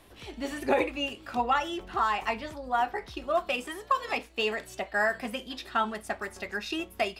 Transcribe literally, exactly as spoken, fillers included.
This is going to be Kawaii Pie. I just love her cute little face. This is probably my favorite sticker because they each come with separate sticker sheets that you